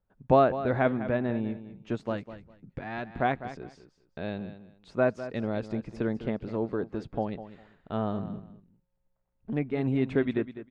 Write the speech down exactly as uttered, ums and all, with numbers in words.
but there haven't been any just like bad practices, and so that's interesting considering camp is over at this point. Um, and again, he attributed